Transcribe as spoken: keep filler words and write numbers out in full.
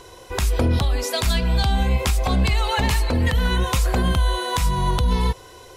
Hỏi rằng anh ơi còn yêu em nữa không?